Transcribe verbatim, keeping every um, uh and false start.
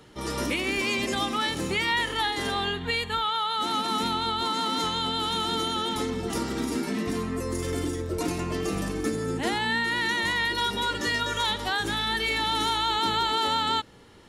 y no lo entierra el olvido. El amor de una canaria